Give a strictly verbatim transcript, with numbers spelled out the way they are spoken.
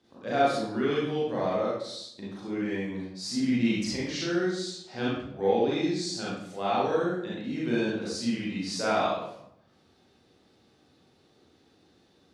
They have some really cool products, including C B D tinctures, hemp rollies, hemp flower, and even a C B D salve.